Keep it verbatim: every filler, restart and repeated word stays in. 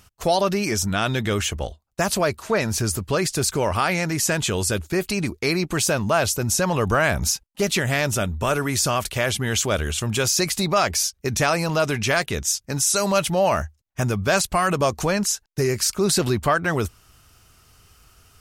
Quality is non-negotiable. That's why Quince is the place to score high-end essentials at fifty to eighty percent less than similar brands. Get your hands on buttery soft cashmere sweaters from just sixty bucks, Italian leather jackets, and so much more. And the best part about Quince, they exclusively partner with